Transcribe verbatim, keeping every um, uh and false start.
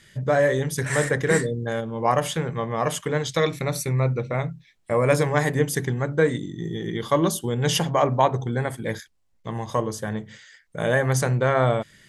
بقى يمسك مادة كده، لأن ما بعرفش ما بعرفش كلنا نشتغل في نفس المادة، فاهم؟ هو لازم واحد يمسك المادة ي- يخلص، ونشرح بقى لبعض كلنا في الآخر لما نخلص يعني. الاقي مثلا ده